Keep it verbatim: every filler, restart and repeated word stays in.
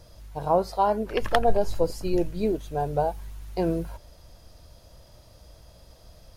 Herausragend ist aber das Fossil Butte Member im